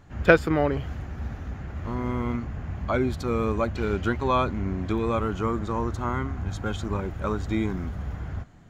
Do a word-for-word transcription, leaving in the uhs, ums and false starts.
testimony? Um, I used to like to drink a lot and do a lot of drugs all the time, especially like L S D and